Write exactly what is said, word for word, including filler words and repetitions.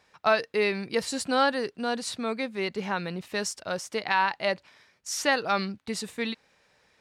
Og øh, jeg synes, noget af, det, noget af det smukke ved det her manifest også, det er, at selvom det selvfølgelig